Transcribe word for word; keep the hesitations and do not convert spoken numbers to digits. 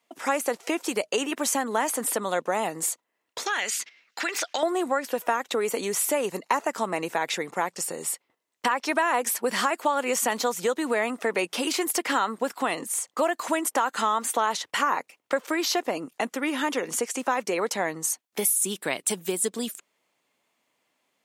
Priced at fifty to eighty percent less than similar brands. Plus, Quince only works with factories that use safe and ethical manufacturing practices. Pack your bags with high-quality essentials you'll be wearing for vacations to come with Quince. Go to quince.com slash pack for free shipping and three sixty-five day returns. The secret to visibly...